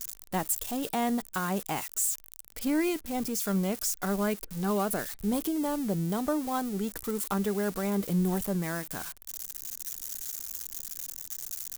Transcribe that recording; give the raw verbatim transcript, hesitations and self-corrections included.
That's K N I X. Period panties from Knix are like no other, making them the number one leak-proof underwear brand in North America.